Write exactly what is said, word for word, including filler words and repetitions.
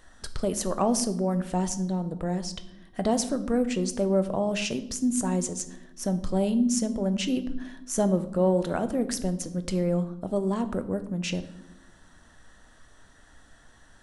The plates were also worn fastened on the breast, and as for brooches, they were of all shapes and sizes, some plain, simple, and cheap, some of gold or other expensive material of elaborate workmanship.